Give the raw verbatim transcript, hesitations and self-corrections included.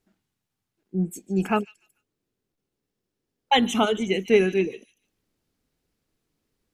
你你看过漫长的季节》？对的，对的。